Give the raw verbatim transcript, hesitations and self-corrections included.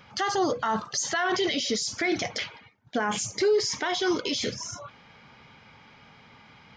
Total of seventeen issues printed, plus two special issues.